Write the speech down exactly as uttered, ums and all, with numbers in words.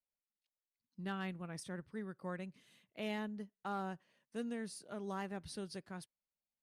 nine when I started pre-recording. And uh, then there's uh, live episodes that cost